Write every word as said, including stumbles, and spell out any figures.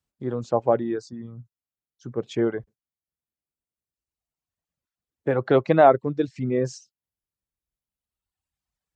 Ir a un safari así, súper chévere. Pero creo que nadar con delfines,